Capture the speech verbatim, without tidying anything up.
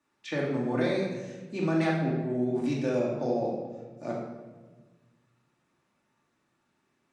Черно море има няколко вида по